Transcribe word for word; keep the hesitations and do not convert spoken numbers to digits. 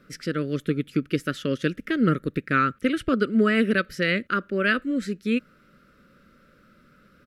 ξέρω εγώ, στο YouTube και στα social, τι κάνουν ναρκωτικά. Τέλος πάντων, μου έγραψε από rap μουσική.